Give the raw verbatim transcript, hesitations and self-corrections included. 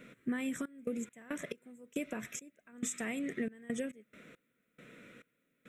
Myron Bolitar est convoqué par Clip Arnstein, le manager des